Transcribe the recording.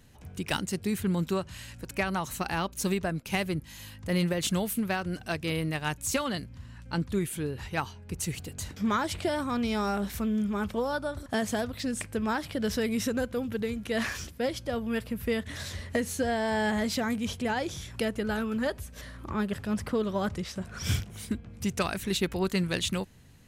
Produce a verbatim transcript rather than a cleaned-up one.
Die ganze Teufelmontur wird gerne auch vererbt, so wie beim Kevin. Denn in Welschnofen werden Generationen an Teufel ja, gezüchtet. Maske habe ich ja von meinem Bruder, eine selber geschnitzelte Maske, deswegen ist sie nicht unbedingt äh, die beste, aber mir gefällt es äh, ist eigentlich gleich, geht ja Leim und Hetz, eigentlich ganz cool rot ist sie. Die teuflische Brut in Welschnofen.